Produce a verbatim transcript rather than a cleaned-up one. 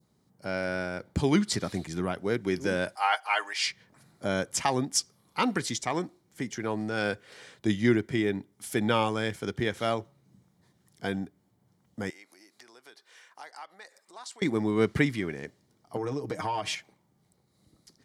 uh, polluted, I think is the right word, with uh, Irish uh, talent and British talent, featuring on uh, the European finale for the P F L. And, mate, it, it delivered. I, I met, last week when we were previewing it, I was a little bit harsh.